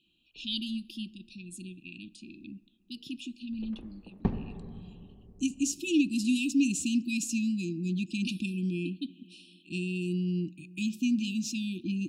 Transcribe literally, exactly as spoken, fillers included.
How do you keep a positive attitude? What keeps you coming into work every day? It's, it's funny because you asked me the same question when, when you came to Panama. And I think the answer is,